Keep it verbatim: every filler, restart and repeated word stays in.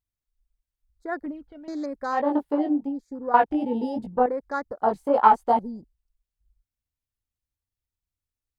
झगड़े झमेले कारण फिल्म दी शुरुआती रिलीज बड़े घट्ट अरसे आस्तै ही।